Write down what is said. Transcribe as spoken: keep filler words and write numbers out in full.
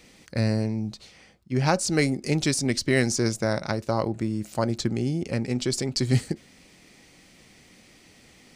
And you had some interesting experiences that I thought would be funny to me and interesting to